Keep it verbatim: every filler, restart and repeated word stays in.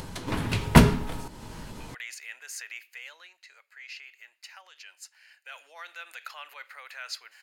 Authorities in the city failing to appreciate intelligence that warned them the convoy protests would